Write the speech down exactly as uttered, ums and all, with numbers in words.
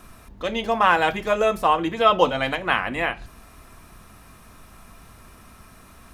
ก็นี่ก็มาแล้วพี่ก็เริ่มซ้อมดิพี่จะมาบ่นอะไรนักหนาเนี่ย